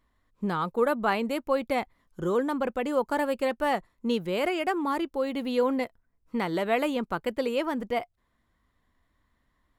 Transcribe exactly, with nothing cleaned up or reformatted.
நான் கூட பயந்தே போய்ட்டேன், ரோல் நம்பர் படி உட்கார வைக்கறப்ப நீ வேற இடம் மாறி போய்டுவியோன்னு. நல்ல வேளை என் பக்கத்திலேயே வந்துட்ட.